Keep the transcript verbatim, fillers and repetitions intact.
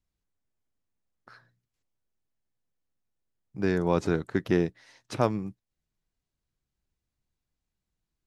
네, 맞아요. 그게 참